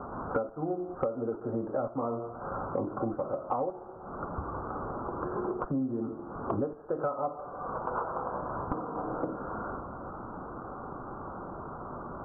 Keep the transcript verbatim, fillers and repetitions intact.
Dazu schalten wir das Gerät erstmal am Stromschalter aus, ziehen den Netzstecker ab,